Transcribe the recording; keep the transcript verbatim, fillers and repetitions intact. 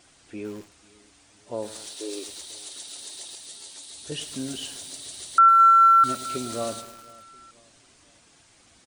view of the pistons, connecting rod